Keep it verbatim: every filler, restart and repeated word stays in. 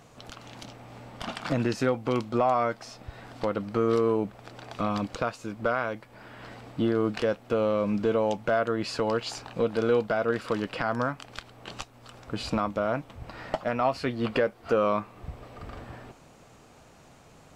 And these little blue blocks, or the blue um, plastic bag, you get the little battery source, or the little battery for your camera, which is not bad. And also you get the